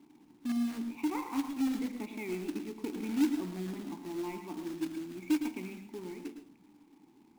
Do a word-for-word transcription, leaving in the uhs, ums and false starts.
Um, should I ask you this question really? If you could relive a moment of your life, what would it be? You say secondary school, right?